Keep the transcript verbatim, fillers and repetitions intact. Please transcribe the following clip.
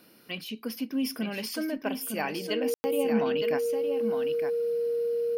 Le funzioni costituiscono le somme parziali della serie armonica.